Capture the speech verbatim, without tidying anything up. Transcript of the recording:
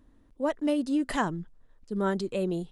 "What made you come?" demanded Amy.